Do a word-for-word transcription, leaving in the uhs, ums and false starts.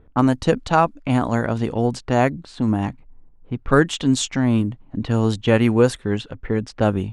On the tip-top antler of the old stag sumac, he perched and strained until his jetty whiskers appeared stubby.